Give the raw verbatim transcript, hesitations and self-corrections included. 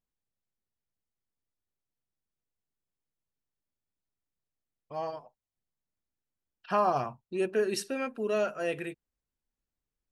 हाँ हाँ, ये पे इस पे मैं पूरा एग्री।